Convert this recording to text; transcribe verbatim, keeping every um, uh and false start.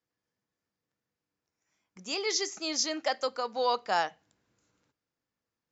где лежит снежинка тока бока